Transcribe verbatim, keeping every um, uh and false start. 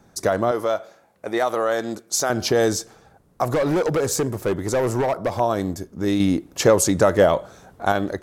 It's game over. At the other end, Sanchez. I've got a little bit of sympathy because I was right behind the Chelsea dugout, and